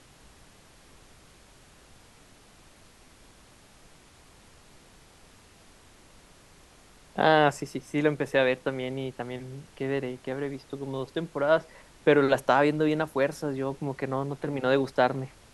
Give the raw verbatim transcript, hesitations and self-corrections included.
Ah, sí, sí, sí, lo empecé a ver también y también, ¿qué veré? ¿Qué habré visto? Como dos temporadas, pero la estaba viendo bien a fuerzas, yo como que no, no terminó de gustarme.